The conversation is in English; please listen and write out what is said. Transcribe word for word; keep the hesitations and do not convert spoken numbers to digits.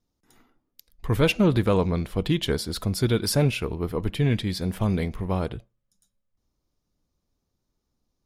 Professional development for teachers is considered essential with opportunities and funding provided.